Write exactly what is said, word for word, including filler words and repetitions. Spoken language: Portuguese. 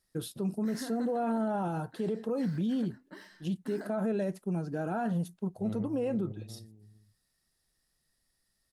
estão começando a querer proibir de ter carro elétrico nas garagens por conta do medo desse. Hum,